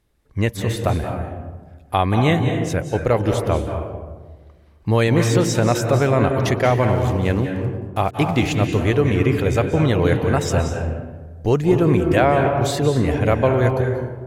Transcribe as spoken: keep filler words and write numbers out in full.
Něco stane. A mně se opravdu stalo. Moje mysl se nastavila na očekávanou změnu a i když na to vědomí rychle zapomnělo jako na sen, podvědomí dál usilovně hrabalo jako